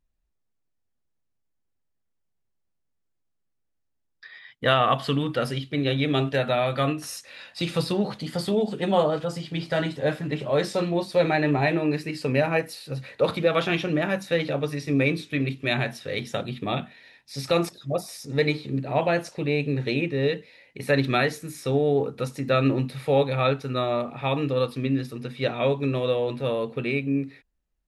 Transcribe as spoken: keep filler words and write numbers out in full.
Ja, absolut. Also ich bin ja jemand, der da ganz sich versucht, ich versuche immer, dass ich mich da nicht öffentlich äußern muss, weil meine Meinung ist nicht so mehrheits, also, doch, die wäre wahrscheinlich schon mehrheitsfähig, aber sie ist im Mainstream nicht mehrheitsfähig, sage ich mal. Es ist ganz krass, wenn ich mit Arbeitskollegen rede, ist eigentlich meistens so, dass die dann unter vorgehaltener Hand oder zumindest unter vier Augen oder unter Kollegen